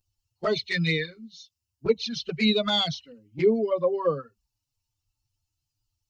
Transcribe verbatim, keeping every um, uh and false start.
Question is, which is to be the master, you or the Word?